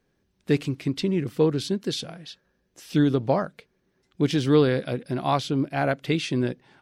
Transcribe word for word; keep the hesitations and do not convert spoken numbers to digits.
they can continue to photosynthesize through the bark, which is really a, an awesome adaptation that